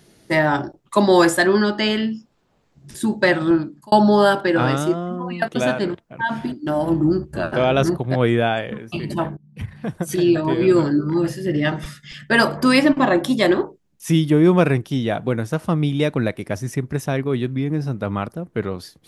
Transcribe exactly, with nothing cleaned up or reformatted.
O sea, como estar en un hotel súper cómoda, pero decir, no voy Ah, a pues a tener claro, un claro. camping, no, nunca, Todas las nunca. comodidades, sí. Chao. Sí, obvio, Entiendo. no, eso sería. Pero tú vives en Barranquilla, ¿no? Sí, yo vivo en Barranquilla. Bueno, esta familia con la que casi siempre salgo, ellos viven en Santa Marta, pero s-